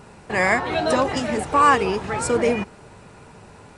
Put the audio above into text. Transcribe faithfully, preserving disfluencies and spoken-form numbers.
don't eat his body, so they